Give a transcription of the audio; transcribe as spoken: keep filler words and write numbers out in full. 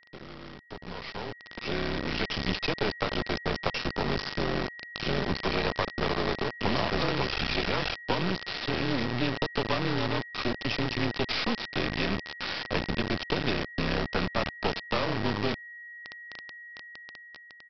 noszą, że rzeczywiście to jest tak, że to jest najstarszy pomysł utworzenia Parku Narodowego na polskich ziemiach. Pomysł jest datowany na rok tysiąc dziewięćset szósty, więc gdyby wtedy ten park powstał, byłby